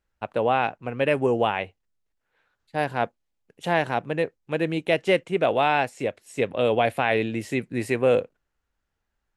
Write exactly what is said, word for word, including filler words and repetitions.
ครับแต่ว่ามันไม่ได้ worldwide ใช่ครับใช่ครับไม่ได้ไม่ได้มีแกดเจ็ตที่แบบว่าเสียบเสียบเออ Wi-Fi receive receiver